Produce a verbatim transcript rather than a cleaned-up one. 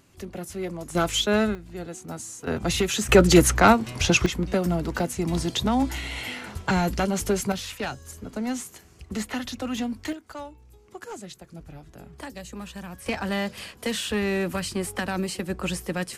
tym pracujemy od zawsze. Wiele z nas, właściwie wszystkie od dziecka, przeszłyśmy pełną edukację muzyczną, a dla nas to jest nasz świat. Natomiast wystarczy to ludziom tylko pokazać tak naprawdę. Tak, Asiu, masz rację, ale też y, właśnie staramy się wykorzystywać